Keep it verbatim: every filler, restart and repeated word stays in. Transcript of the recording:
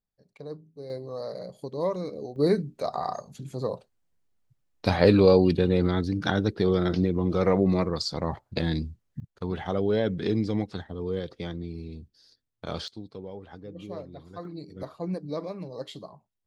كلاب آه، خضار وبيض ع- في الفطار. ده حلو أوي ده دايما عايزين عايزك تبقى نبقى نجربه مرة الصراحة يعني. طب والحلويات إيه نظامك في الحلويات يعني؟ أشطوطة بقى والحاجات يا دي باشا ولا مالك دخلني مالك؟ دخلني بلبن ومالكش دعوة.